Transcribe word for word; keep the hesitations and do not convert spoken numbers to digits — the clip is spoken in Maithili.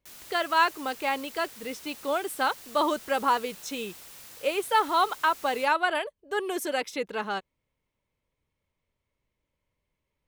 करबाक मैकेनिकक दृष्टिकोणसँ बहुत प्रभावित छी। एहिसँ हम आ पर्यावरण दुनू सुरक्षित रहत।